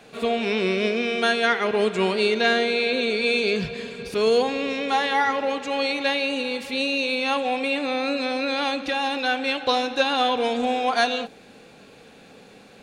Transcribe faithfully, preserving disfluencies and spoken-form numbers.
ثم يعرج إليه ثم يعرج إليه في يوم كان مقداره ألف